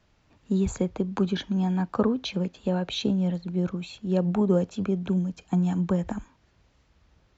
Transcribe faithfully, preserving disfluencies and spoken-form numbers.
если ты будешь меня накручивать я вообще не разберусь я буду о тебе думать а не об этом